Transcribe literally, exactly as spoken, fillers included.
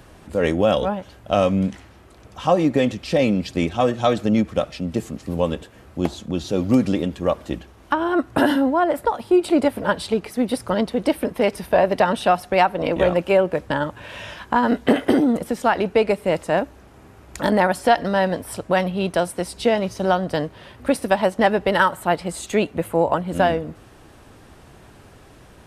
very well. Right. Um, how are you going to change the, how, how is the new production different from the one that was, was so rudely interrupted? Um, well, it's not hugely different actually, because we've just gone into a different theatre further down Shaftesbury Avenue. We're yeah. in the Gielgud now. Um, it's a slightly bigger theatre. And there are certain moments when he does this journey to London. Christopher has never been outside his street before on his mm. own.